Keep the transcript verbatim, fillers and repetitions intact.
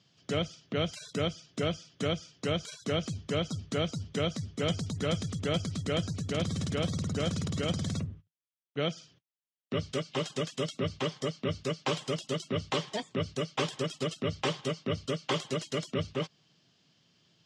Gus, Gus, Gus, Gus, Gus, Gus, Gus, Gus, Gus, Gus, Gus, Gus, Gus, Gus, Gus, Gus, Gus, Gus, Gus. Gus Gus Gus Gus Gus Gus Gus Gus Gus Gus Gus Gus Gus Gus Gus Gus Gus Gus Gus Gus Gus Gus Gus Gus Gus Gus Gus Gus Gus Gus